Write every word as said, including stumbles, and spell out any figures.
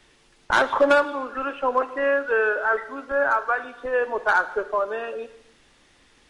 عرض کنم به حضور شما که از روز اولی که متاسفانه این